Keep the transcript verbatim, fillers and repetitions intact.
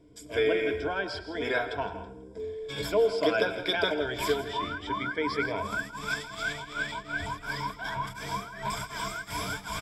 And lay the dry screen Mira. on top. The null side of the capillary film sheet should be facing up.